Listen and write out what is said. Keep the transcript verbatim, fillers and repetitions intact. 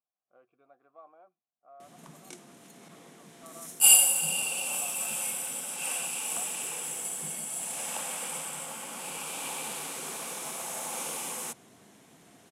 kiedy nagrywamy.